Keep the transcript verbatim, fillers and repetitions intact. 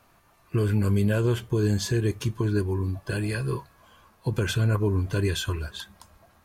Los nominados pueden ser equipos de voluntariado o personas voluntarias solas.